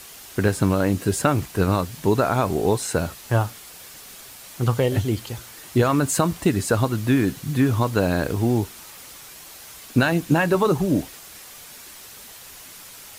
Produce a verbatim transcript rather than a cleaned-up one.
For det som var interessant, det var at både jeg og Åse... Ja, men dere er litt like. Ja, men samtidig så hadde du... Du hadde hun... Nei, nei, da var det hun.